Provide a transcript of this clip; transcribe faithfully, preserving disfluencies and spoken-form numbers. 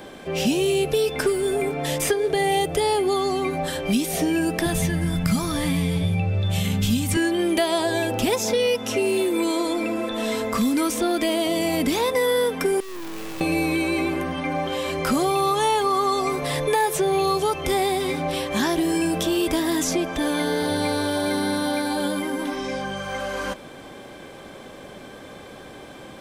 響くすべてを見透かす声、歪んだ景色をこの袖で拭く、声をなぞって歩き出した。